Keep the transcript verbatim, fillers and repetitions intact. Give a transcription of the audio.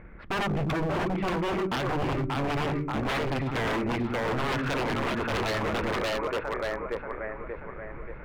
Spero di convincervi a convincervi a questi soldi, non essere corrente, corrente, corrente, corrente.